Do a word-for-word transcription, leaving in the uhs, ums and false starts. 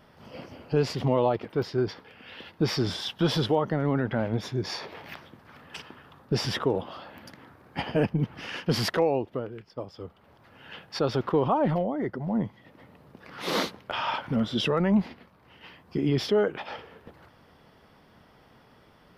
This is more like it. This is this is this is walking in the wintertime. This is this is cool. And this is cold, but it's also it's also cool. Hi, how are you? Good morning. Nose is running. Get used to it.